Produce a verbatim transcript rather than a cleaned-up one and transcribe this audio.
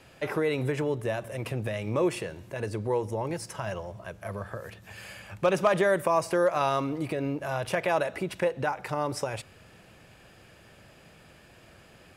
Creating visual depth and conveying motion. That is the world's longest title I've ever heard. But it's by Jared Foster. Um, you can uh, check out at peach pit dot com slash